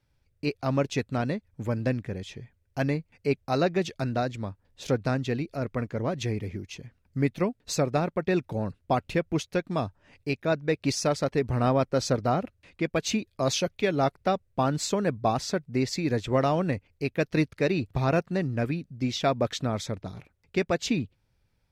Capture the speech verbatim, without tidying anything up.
એ અમર ચેતનાને વંદન કરે છે અને એક અલગ જ અંદાજમાં શ્રદ્ધાંજલિ અર્પણ કરવા જઈ રહ્યું છે. મિત્રો, સરદાર પટેલ કોણ? પાઠ્યપુસ્તકમાં એકાદ બે કિસ્સા સાથે ભણાવાતા સરદાર કે પછી અશક્ય લાગતા પાંચસો ને બાસઠ દેશી રજવાડાઓને એકત્રિત કરી ભારતને નવી દિશા બક્ષનાર સરદાર કે પછી